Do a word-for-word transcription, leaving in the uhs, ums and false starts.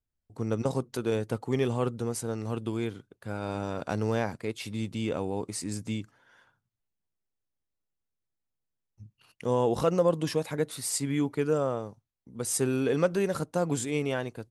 كنا بناخد تد- تكوين الهارد مثلا، الهاردوير كأنواع ك اتش دي دي او اس اس دي. اه، وخدنا برضو شوية حاجات في السي بي يو كده. بس ال- المادة دي انا خدتها جزئين يعني، كانت